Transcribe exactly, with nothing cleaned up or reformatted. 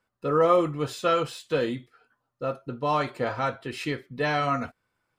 The road was so steep that the biker had to shift down.